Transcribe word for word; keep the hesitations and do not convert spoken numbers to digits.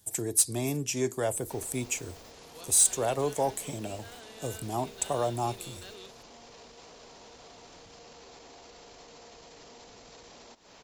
after its main geographical feature, the stratovolcano of Mount Taranaki.